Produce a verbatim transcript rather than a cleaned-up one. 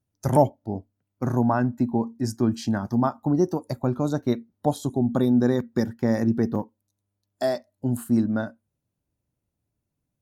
troppo romantico e sdolcinato, ma come detto è qualcosa che posso comprendere perché, ripeto, è un film